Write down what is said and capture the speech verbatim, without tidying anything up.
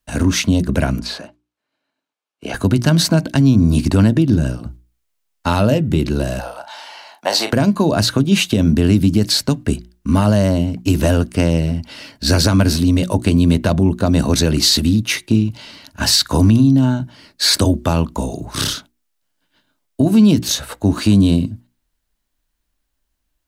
hrušně k brance. Jakoby tam snad ani nikdo nebydlel. Ale bydlel. Mezi brankou a schodištěm byly vidět stopy, malé i velké, za zamrzlými okenními tabulkami hořely svíčky a z komína stoupal kouř. Uvnitř v kuchyni